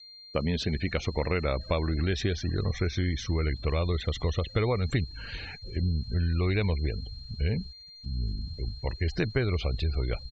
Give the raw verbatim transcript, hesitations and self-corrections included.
también significa socorrer a Pablo Iglesias, y yo no sé si su electorado, esas cosas, pero bueno, en fin, eh, lo iremos viendo, ¿eh? Porque este Pedro Sánchez, oiga,